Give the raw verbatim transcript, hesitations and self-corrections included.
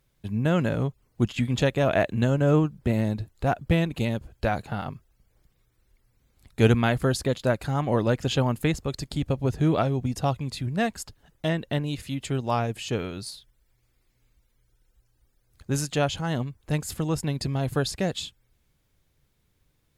Nono, which you can check out at nono band dot bandcamp dot com. Go to my first sketch dot com or like the show on Facebook to keep up with who I will be talking to next and any future live shows. This is Josh Hyam. Thanks for listening to My First Sketch.